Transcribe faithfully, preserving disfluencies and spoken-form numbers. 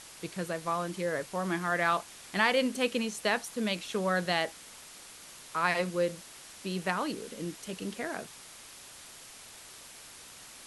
because I volunteered, I poured my heart out, and I didn't take any steps to make sure that I would be valued and taken care of.